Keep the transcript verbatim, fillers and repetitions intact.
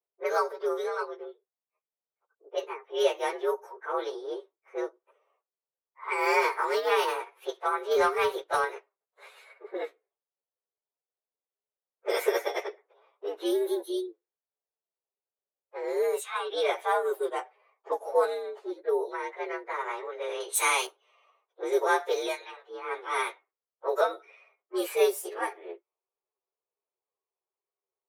ไม่ลองไปดูไม่ลองไปดูเป็นหนังพีเรียดย้อนยุคของเกาหลีคืออ่าเอาง่ายๆอ่ะสิบตอนที่ร้องไห้สิบตอนอ่ะจริงจริงจริงเออใช่พี่แบบเศร้าคือแบบทุกคนที่ดูมาก็น้ำตาไหลหมดเลยใช่รู้สึกว่าเป็นเรื่องนึงที่ห้ามพลาดผมก็ไม่เคยคิดว่า